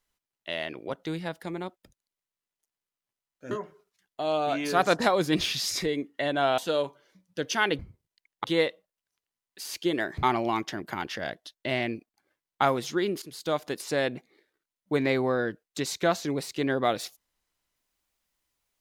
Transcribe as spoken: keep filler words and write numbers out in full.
And what do we have coming up? True. Uh, so I thought that was interesting. And uh, so they're trying to get Skinner on a long-term contract. And I was reading some stuff that said when they were discussing with Skinner about his